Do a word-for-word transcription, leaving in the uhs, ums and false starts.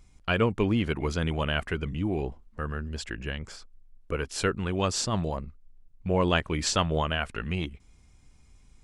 "I don't believe it was anyone after the mule," murmured Mister Jenks, "but it certainly was someone. More likely someone after me."